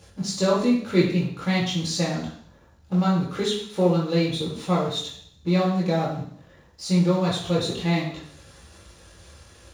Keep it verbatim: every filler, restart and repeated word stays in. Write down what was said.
a stealthy, creeping, cranching sound among the crisp fallen leaves of the forest beyond the garden seemed almost close at hand.